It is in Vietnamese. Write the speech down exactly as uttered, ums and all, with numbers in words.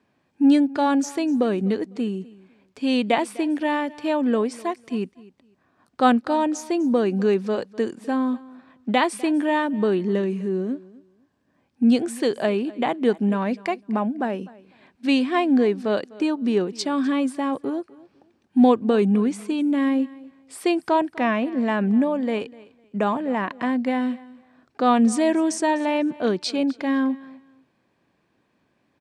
Nhưng con sinh bởi nữ tỳ thì đã sinh ra theo lối xác thịt, còn con sinh bởi người vợ tự do đã sinh ra bởi lời hứa. Những sự ấy đã được nói cách bóng bẩy, vì hai người vợ tiêu biểu cho hai giao ước. Một bởi núi Sinai, sinh con cái làm nô lệ, đó là Aga, còn Jerusalem ở trên cao